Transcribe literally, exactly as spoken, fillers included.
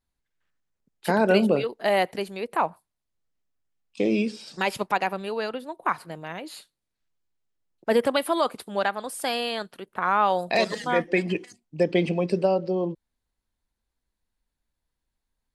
Tipo, três Caramba, mil, é, três mil e tal. que isso? Mas, tipo, eu pagava mil euros no quarto, né? Mas. Mas ele também falou que, tipo, morava no centro e tal. É, Toda uma. depende, depende muito da, do,